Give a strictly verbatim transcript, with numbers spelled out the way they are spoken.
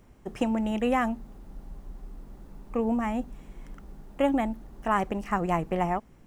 เพียงวันนี้หรือยังรู้ไหมเรื่องนั้นกลายเป็นข่าวใหญ่ไปแล้ว